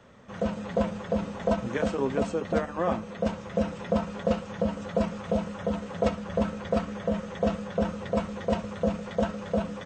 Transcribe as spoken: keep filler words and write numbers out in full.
I guess it'll just sit there and run.